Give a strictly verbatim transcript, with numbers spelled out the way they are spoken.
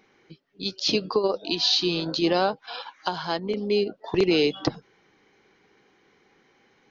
y ikigo ishingira ahanini kuri Leta